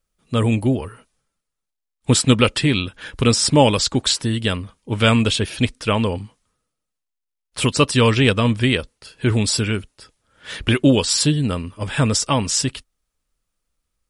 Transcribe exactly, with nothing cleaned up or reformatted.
när hon går. Hon snubblar till på den smala skogsstigen och vänder sig fnittrande om. Trots att jag redan vet hur hon ser ut, blir åsynen av hennes ansikte